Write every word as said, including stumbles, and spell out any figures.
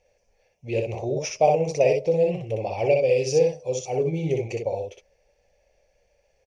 werden Hochspannungsleitungen normalerweise aus Aluminium gebaut.